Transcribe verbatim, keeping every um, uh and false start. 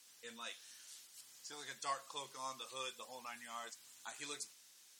And, like, see, like a dark cloak on, the hood, the whole nine yards. Uh, he looks